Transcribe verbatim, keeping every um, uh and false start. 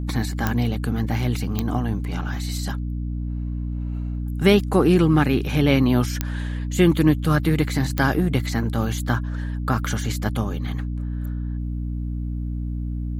tuhatyhdeksänsataaneljäkymmentä Helsingin olympialaisissa. Veikko Ilmari Helenius, syntynyt tuhatyhdeksänsataayhdeksäntoista, kaksosista toinen.